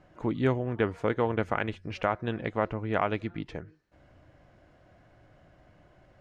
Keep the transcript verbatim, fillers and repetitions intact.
Evakuierung der Bevölkerung der Vereinigten Staaten in äquatoriale Gebiete.